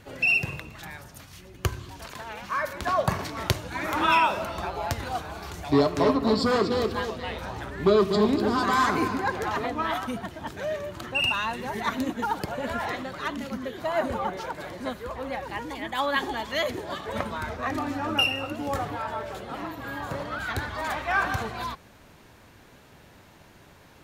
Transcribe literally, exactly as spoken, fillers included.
Điểm đấu cho Kỳ Sơn mười chín hai ba. Các bạn được ăn thì còn được kêu. Bây giờ cánh này nó đau răng là thế. Ai nói nhau là không thua đâu.